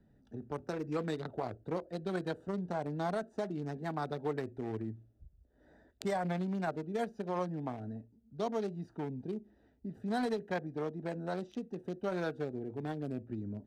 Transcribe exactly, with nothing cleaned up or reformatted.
il portale di Omega quattro e dovete affrontare una razzalina chiamata collettori, che hanno eliminato diverse colonie umane. Dopo degli scontri, il finale del capitolo dipende dalle scelte effettuate dal giocatore, come anche nel primo.